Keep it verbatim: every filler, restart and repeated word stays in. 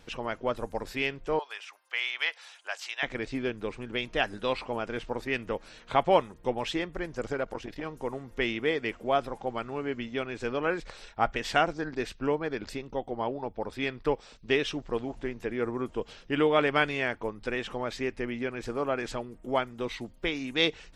tres coma cuatro por ciento de su P I B. La China ha crecido en dos mil veinte al dos coma tres por ciento. Japón, como siempre, en tercera posición con un P I B de cuatro coma nueve billones de dólares, a pesar del desplome del cinco coma uno por ciento de su Producto Interior Bruto. Y luego Alemania con tres coma siete billones de dólares, aun cuando su P I B